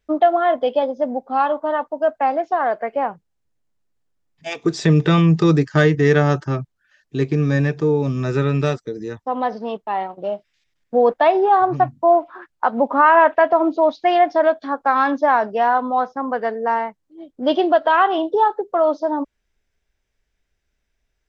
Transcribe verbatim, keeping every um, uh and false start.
Symptom आ रहे थे क्या, जैसे बुखार उखार आपको क्या पहले से आ रहा था क्या? हाँ, कुछ सिम्टम तो दिखाई दे रहा था, लेकिन मैंने तो नजरअंदाज कर दिया। समझ नहीं पाए होंगे। होता ही है हम हम्म। सबको। अब बुखार आता है तो हम सोचते ही है चलो थकान से आ गया, मौसम बदल रहा है। लेकिन बता रही थी आपकी पड़ोसन हम।